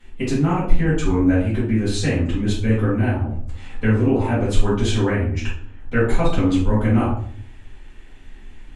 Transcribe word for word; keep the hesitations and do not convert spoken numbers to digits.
It did not appear to him that he could be the same to Miss Baker now. Their little habits were disarranged, their customs broken up.